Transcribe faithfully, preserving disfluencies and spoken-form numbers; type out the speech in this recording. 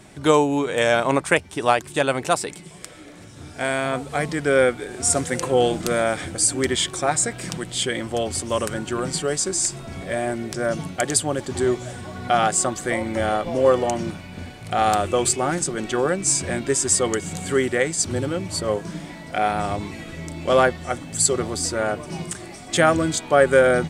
Go uh, on a trek like Fjällräven Classic? Uh, I did a, something called uh, a Swedish Classic, which uh, involves a lot of endurance races, and um, I just wanted to do uh, something uh, more along uh, those lines of endurance, and this is over three days minimum. So, um, well, I, I sort of was uh, challenged by the